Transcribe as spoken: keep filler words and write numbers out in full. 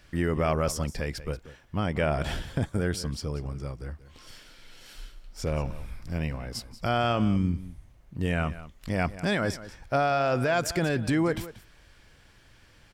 you about wrestling takes, but my God, there's some silly ones out there. So, anyways, um, yeah, yeah. Anyways, uh, that's gonna do it